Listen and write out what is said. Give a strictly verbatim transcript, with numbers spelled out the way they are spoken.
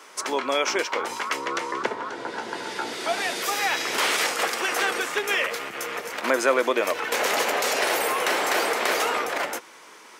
з клубною шишкою. Вперед, вперед! Лицем до стіни! Ми взяли будинок.